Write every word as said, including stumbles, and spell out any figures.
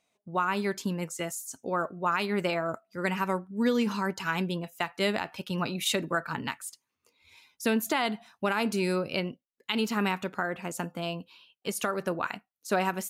why your team exists or why you're there, you're going to have a really hard time being effective at picking what you should work on next. So instead, what I do in anytime I have to prioritize something is start with the why. So I have a